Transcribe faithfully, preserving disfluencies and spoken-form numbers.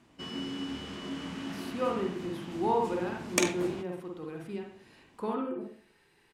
de su obra, mayoría fotografía, con